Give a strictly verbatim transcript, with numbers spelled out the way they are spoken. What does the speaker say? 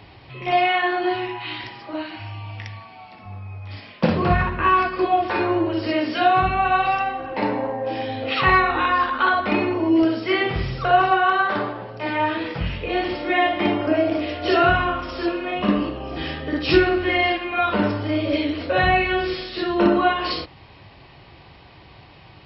Never ask why. Why I confuse is all. How I abuse it so. And you spread the great talk to me. The truth it must, it fails to wash.